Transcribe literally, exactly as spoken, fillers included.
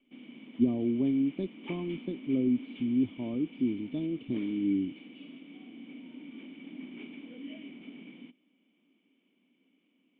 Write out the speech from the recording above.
游泳的方式類似海豚跟鯨魚。